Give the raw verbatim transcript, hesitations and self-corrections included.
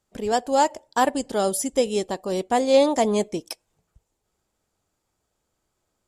Pribatuak arbitro auzitegietako epaileen gainetik.